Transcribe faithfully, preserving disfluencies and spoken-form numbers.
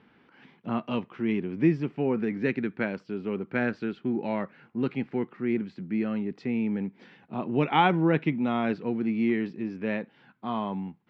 uh, of creatives. These are for the executive pastors or the pastors who are looking for creatives to be on your team. And uh, what I've recognized over the years is that um,